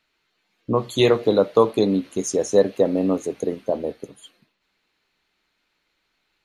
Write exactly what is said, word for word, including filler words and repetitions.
No quiero que la toque ni que se acerque a menos de treinta metros.